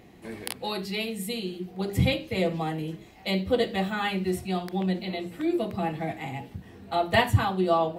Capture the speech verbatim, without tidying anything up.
mm-hmm. or Jay-Z would take their money and put it behind this young woman and improve upon her act. Um, that's how we all